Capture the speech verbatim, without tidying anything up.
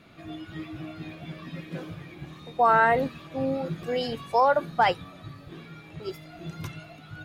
One, two, three, four, five. Listo.